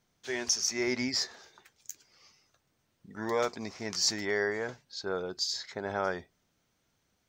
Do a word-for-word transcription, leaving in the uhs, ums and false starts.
fan since the eighties. Grew up in the Kansas City area, so that's kind of how I